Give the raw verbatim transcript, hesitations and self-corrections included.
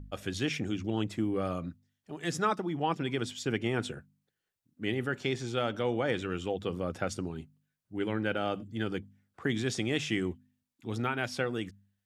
a physician who's willing to, um, it's not that we want them to give a specific answer. Many of our cases uh, go away as a result of uh, testimony. We learned that, uh, you know, the pre-existing issue was not necessarily